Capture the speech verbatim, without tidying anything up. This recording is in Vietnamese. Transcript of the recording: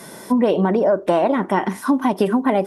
Con rể mà đi ở ké là cả không phải, chị không phải là